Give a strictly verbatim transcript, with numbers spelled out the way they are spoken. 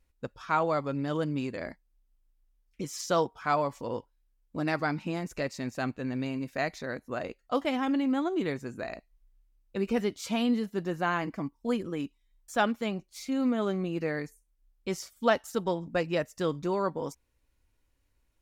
the power of a millimeter is so powerful. Whenever I'm hand sketching something, the manufacturer is like, okay, how many millimeters is that? And because it changes the design completely. Something two millimeters is flexible, but yet still durable.